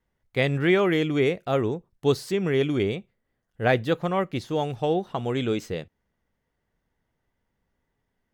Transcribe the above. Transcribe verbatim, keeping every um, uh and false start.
কেন্দ্ৰীয় ৰেলৱে আৰু পশ্চিম ৰেলৱেই ৰাজ্যখনৰ কিছু অংশও সামৰি লৈছে।